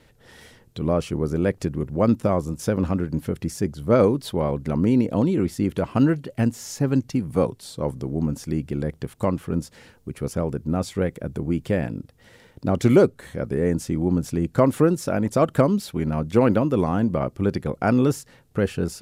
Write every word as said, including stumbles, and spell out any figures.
Dulashi was elected with one thousand seven hundred fifty-six votes, while Dlamini only received one hundred seventy votes of the Women's League Elective Conference, which was held at Nasrec at the weekend. Now, to look at the A N C Women's League Conference and its outcomes, we're now joined on the line by political analyst Precious